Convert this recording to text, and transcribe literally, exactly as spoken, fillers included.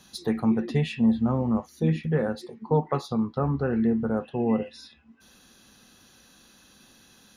The competition is known officially as the Copa Santander Libertadores.